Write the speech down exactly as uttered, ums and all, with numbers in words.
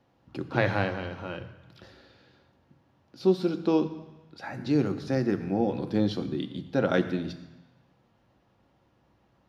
曲、はいはいはいはい。そうするとさんじゅうろくさいでもうのテンションで言ったら相手に